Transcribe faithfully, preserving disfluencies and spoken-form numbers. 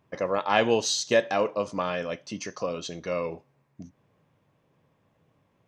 Like around, I will get out of my like teacher clothes and go